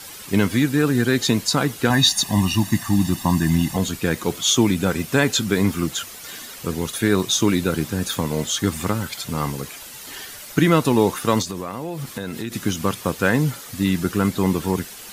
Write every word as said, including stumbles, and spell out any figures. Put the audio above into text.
In een vierdelige reeks in Zeitgeist onderzoek ik hoe de pandemie onze kijk op solidariteit beïnvloedt. Er wordt veel solidariteit van ons gevraagd, namelijk. Primatoloog Frans de Waal en ethicus Bart Patijn, die beklemtoonde vorige